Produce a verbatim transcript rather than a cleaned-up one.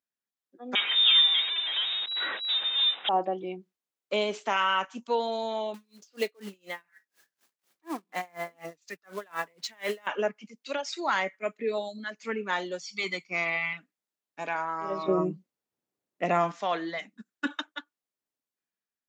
Non Stata lì. E sta tipo, mhmm, sulle colline. Ah. È spettacolare, cioè la l'architettura sua è proprio un altro livello, si vede che Hai era ragione. era folle.